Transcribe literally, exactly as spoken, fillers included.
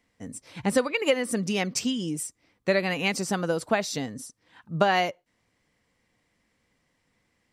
And so we're going to get into some D M Ts that are going to answer some of those questions. But